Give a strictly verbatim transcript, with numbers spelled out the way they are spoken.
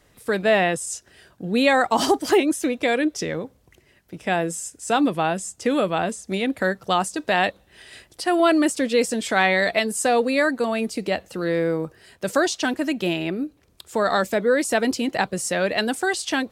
For this, we are all playing Suikoden two because some of us, two of us, me and Kirk, lost a bet to one Mister Jason Schreier. And so we are going to get through the first chunk of the game for our February seventeenth episode. And the first chunk